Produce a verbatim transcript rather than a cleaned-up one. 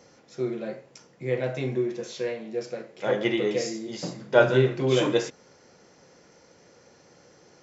so you like you have nothing to do with the strength, you just like help people carry. Day two like